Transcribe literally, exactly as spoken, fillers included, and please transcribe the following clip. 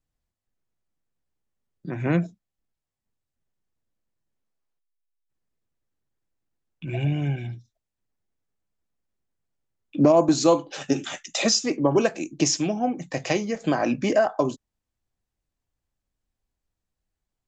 مهم. مم. اه بالظبط. تحس لي بقول لك جسمهم تكيف مع البيئه او